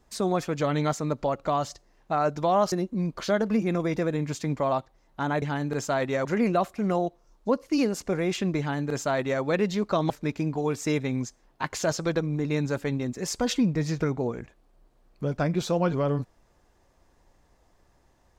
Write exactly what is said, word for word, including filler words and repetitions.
so much for joining us on the podcast. Uh, Dwara is an incredibly innovative and interesting product, and I behind this idea. I'd really love to know, what's the inspiration behind this idea? Where did you come up making gold savings accessible to millions of Indians, especially digital gold? Well, thank you so much, Varun.